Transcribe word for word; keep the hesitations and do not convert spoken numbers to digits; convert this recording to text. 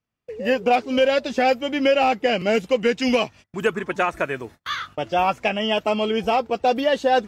ये दरख्त मेरा है तो शायद पे भी मेरा हक है, मैं इसको बेचूंगा। मुझे फिर पचास का दे दो। पचास का नहीं आता मौलवी साहब, पता भी है शायद